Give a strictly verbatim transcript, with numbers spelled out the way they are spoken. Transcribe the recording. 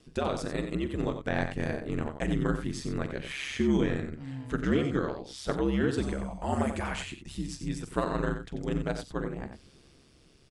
It does, and, and you can look back at, you know, Eddie Murphy seemed like a shoo-in for Dreamgirls several years ago. Oh my gosh, he's he's the front runner to win Best Supporting Actor.